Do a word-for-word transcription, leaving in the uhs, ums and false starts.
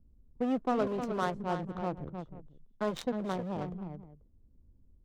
Will you follow me to my side of the cottage? I shook my head.